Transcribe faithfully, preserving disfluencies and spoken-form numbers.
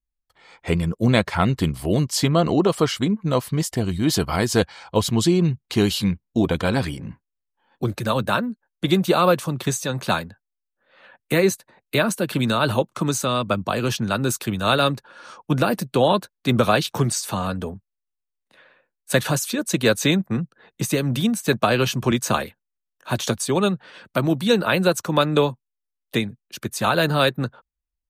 hängen unerkannt in Wohnzimmern oder verschwinden auf mysteriöse Weise aus Museen, Kirchen oder Galerien. Und genau dann beginnt die Arbeit von Christian Klein. Er ist erster Kriminalhauptkommissar beim Bayerischen Landeskriminalamt und leitet dort den Bereich Kunstfahndung. Seit fast vierzig Jahrzehnten ist er im Dienst der bayerischen Polizei, hat Stationen beim mobilen Einsatzkommando, den Spezialeinheiten